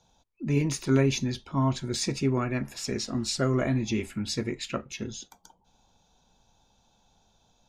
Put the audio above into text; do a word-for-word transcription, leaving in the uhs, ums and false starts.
The installation is part of a citywide emphasis on solar energy from civic structures.